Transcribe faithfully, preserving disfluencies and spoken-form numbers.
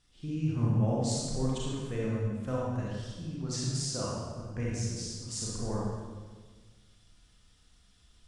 He whom all supports were failing felt that he was himself the basis of support.